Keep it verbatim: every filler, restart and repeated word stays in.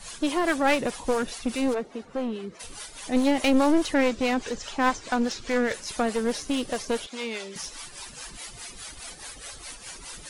He had a right, of course, to do as he pleased, and yet a momentary damp is cast on the spirits by the receipt of such news.